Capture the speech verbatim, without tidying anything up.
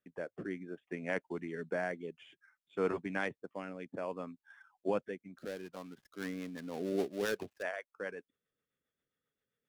that pre-existing equity or baggage. So it'll be nice to finally tell them what they can credit on the screen and where the S A G credits